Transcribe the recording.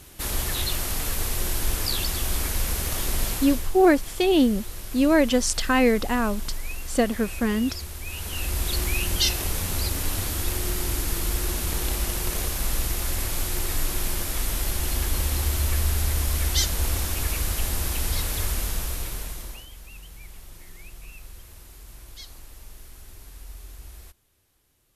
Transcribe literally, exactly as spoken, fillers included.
"You poor thing, you are just tired out," said her friend.